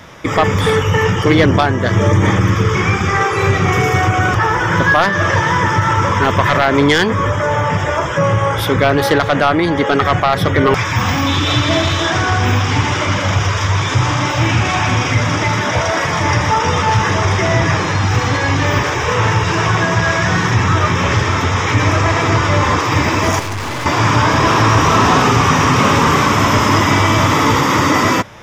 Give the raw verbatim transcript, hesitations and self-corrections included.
K-pop Korean band. Ito pa, napakarami niyan. So gaano sila kadami, hindi pa nakapasok yung mga